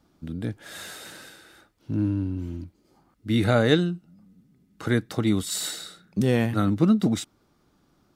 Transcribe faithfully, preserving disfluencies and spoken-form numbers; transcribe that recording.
근데 음, 미하엘 프레토리우스라는 예. 분은 누구십니까?